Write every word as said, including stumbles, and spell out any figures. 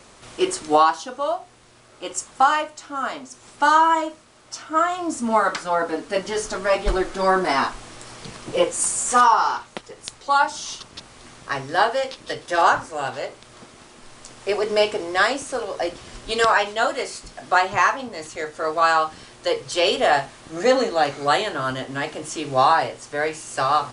It's washable. It's five times, five times more absorbent than just a regular doormat. It's soft, it's plush. I love it. The dogs love it. It would make a nice little, like, you know, I noticed by having this here for a while that Jada really liked laying on it, and I can see why. It's very soft.